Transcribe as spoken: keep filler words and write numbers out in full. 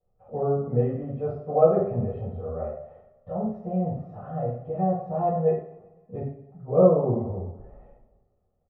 Or maybe just the weather conditions are right. Don't stay inside. Get outside and it, it whoa.